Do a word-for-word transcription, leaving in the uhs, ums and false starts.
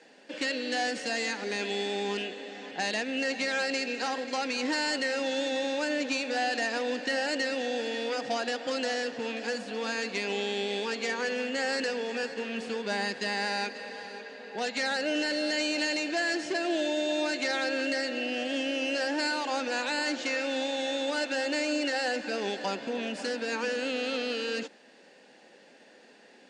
كلا سيعلمون ألم نجعل الأرض مهادا والجبال أوتادا وخلقناكم أزواجا وجعلنا نومكم سباتا وجعلنا الليل لباسا وجعلنا النهار معاشا وبنينا فوقكم سبعا